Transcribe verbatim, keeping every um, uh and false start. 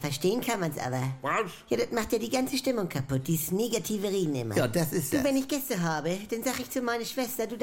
Verstehen kann man's aber. Was? Ja, das macht ja die ganze Stimmung kaputt, dieses negative Reden immer. Ja, das ist das. Du, wenn ich Gäste habe, dann sag ich zu meiner Schwester, du